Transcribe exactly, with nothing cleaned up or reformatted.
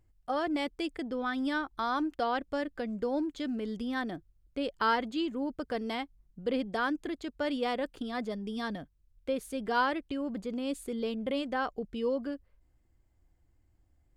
अनैतिक दोआईयां आमतौर पर कंडोम च मिलदियां न ते आरजी रूप कन्नै बृहदान्त्र च भरियै रक्खियां जंदियां न, ते सिगार ट्यूब जनेह् सिलेंडरें दा उपयोग